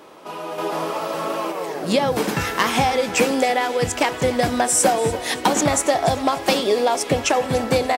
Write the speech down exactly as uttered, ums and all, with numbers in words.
Yo, I had a dream that I was captain of my soul. I was master of my fate, lost control, and then I